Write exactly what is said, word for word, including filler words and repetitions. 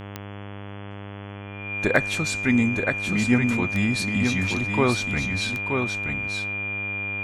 The actual springing the actual medium springing, for these is usually coil springs. Usually coil springs.